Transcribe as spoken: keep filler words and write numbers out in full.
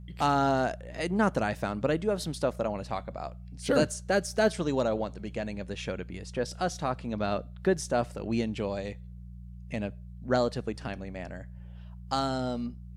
Uh, not that I found, but I do have some stuff that I want to talk about. So sure. that's that's that's really what I want the beginning of the show to be. Is just us talking about good stuff that we enjoy in a relatively timely manner. Um,